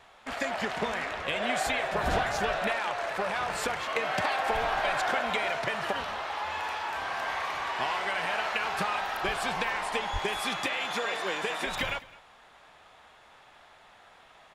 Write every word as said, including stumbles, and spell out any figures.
I think you're playing. And you see a perplexed look now for how such impactful offense couldn't gain a pinfall. Oh, gonna head up now top. This is nasty. This is dangerous. Wait, this is gonna...